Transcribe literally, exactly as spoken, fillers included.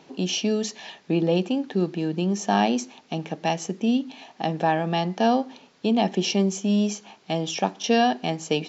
issues relating to building size and capacity, environmental inefficiencies, and structure and safety.